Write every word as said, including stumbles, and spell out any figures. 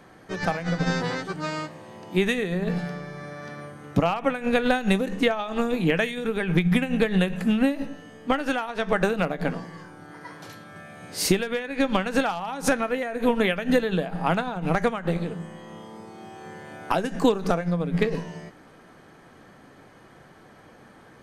இது பிராபலங்கள்லாம் நிவர்த்தி ஆகணும், இடையூறுகள் விக்னங்கள் நிற்குன்னு மனசில் ஆசைப்பட்டது நடக்கணும். சில பேருக்கு மனசில் ஆசை நிறையா இருக்குது, ஒன்றும் இடைஞ்சல் இல்லை, ஆனால் நடக்க மாட்டேங்குது. அதுக்கு ஒரு தரங்கம் இருக்குது.